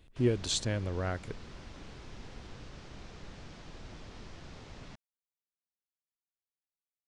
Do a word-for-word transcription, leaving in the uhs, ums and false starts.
He had to stand the racket.